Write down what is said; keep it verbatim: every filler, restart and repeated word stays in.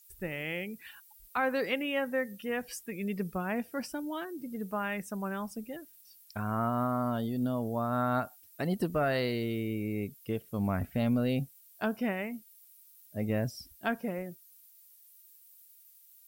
thing. Are there any other gifts that you need to buy for someone? Do you need to buy someone else a gift? Ah, you know what? I need to buy a gift for my family. Okay. I guess. Okay.